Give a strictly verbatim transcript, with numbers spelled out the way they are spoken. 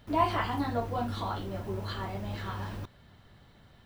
ได้ค่ะถ้างั้นรบกวนขออีเมลคุณลูกค้าได้ไหมคะ